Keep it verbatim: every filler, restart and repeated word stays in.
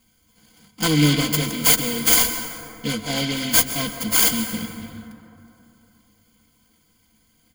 I don't know about taking the stairs. They're always up and sleeping.